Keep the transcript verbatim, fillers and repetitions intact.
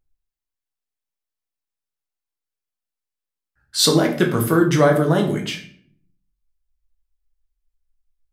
Select the preferred driver language.